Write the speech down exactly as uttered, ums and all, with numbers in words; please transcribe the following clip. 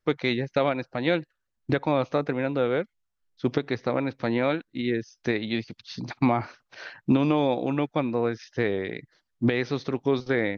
supe que ya estaba en español. Ya cuando estaba terminando de ver, supe que estaba en español y este, y yo dije, "Pues, no, ma". No, uno, uno cuando este ve esos trucos de